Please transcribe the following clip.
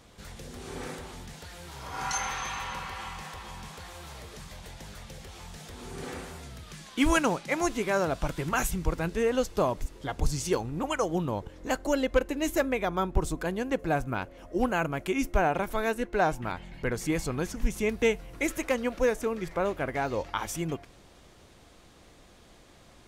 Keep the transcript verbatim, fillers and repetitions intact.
Y bueno, hemos llegado a la parte más importante de los tops, la posición número uno, la cual le pertenece a Mega Man por su cañón de plasma, un arma que dispara ráfagas de plasma, pero si eso no es suficiente, este cañón puede hacer un disparo cargado, haciendo